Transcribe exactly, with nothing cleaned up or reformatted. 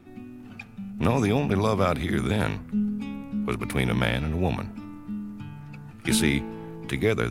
No, the only love out here then was between a man and a woman. You see, together